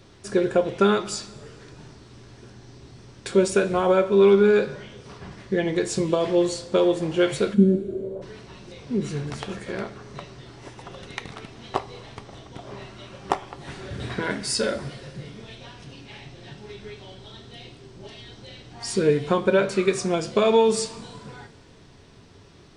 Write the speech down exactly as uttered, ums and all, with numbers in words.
Let's give it a couple thumps. Twist that knob up a little bit. You're gonna get some bubbles, bubbles and drips up here. Zoom this back out. Alright, so. So you pump it up till you get some nice bubbles.